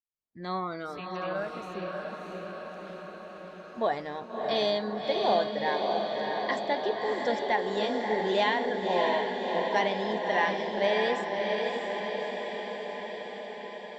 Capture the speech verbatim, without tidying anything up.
No, no, Sí, la verdad que sí. tremendo. Bueno, em, tengo otra. ¿Hasta qué punto está bien googlear o buscar en Instagram, en redes,